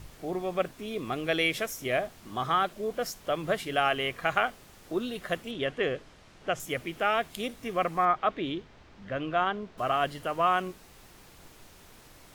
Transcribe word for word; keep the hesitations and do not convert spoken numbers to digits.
पूर्ववर्ती मंगलेशस्य महाकूटस्तंभशिलालेखः उल्लिखति यत् तस्य पिता कीर्तिवर्मा अपि गङ्गान् पराजितवान्।